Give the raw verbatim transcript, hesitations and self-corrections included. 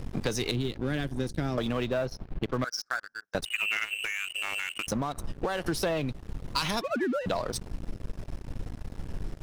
Because he, he, right after this, Kyle, you know what he does? He promotes his private group. That's it's a month. Right after saying, I have one hundred million dollars.